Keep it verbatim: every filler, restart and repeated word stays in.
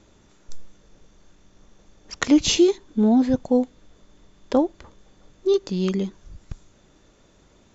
включи музыку топ недели